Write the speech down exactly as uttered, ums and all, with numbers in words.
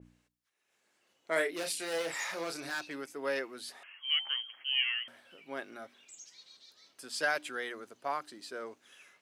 All right, yesterday I wasn't happy with the way it was. Went in a, to saturate it with epoxy, so